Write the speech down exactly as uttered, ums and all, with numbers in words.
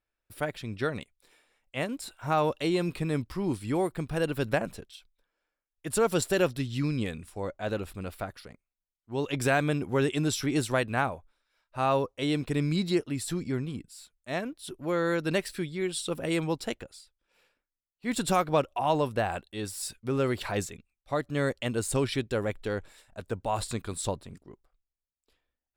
manufacturing journey, and how A M can improve your competitive advantage. It's sort of a state of the union for additive manufacturing. We'll examine where the industry is right now, how A M can immediately suit your needs, and where the next few years of A M will take us. Here to talk about all of that is Will-Erich Heising, partner and associate director at the Boston Consulting Group.